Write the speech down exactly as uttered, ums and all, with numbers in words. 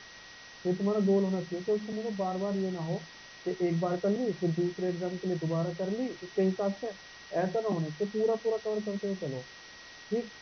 ये तुम्हारा गोल होना चाहिए कि उसको मतलब बार बार ये ना हो कि एक बार कर ली फिर दूसरे एग्जाम के लिए दोबारा कर ली उसके हिसाब से। ऐसा ना होना चाहिए, पूरा पूरा कवर करते हुए चलो। ठीक।